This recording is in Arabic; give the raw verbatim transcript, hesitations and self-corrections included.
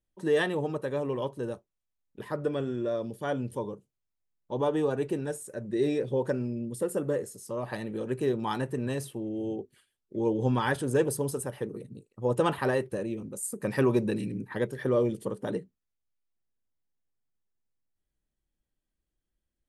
عطل يعني، وهم تجاهلوا العطل ده لحد ما المفاعل انفجر. هو بقى بيوريك الناس قد ايه، هو كان مسلسل بائس الصراحه يعني، بيوريك معاناه الناس و... وهم عاشوا ازاي. بس هو مسلسل حلو يعني، هو ثمان حلقات تقريبا بس كان حلو جدا يعني، من الحاجات الحلوه قوي اللي اتفرجت عليها.